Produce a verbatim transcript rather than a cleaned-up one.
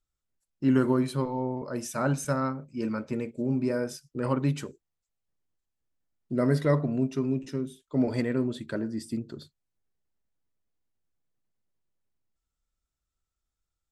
Y luego hizo, hay salsa y el man tiene cumbias, mejor dicho, lo ha mezclado con muchos, muchos como géneros musicales distintos.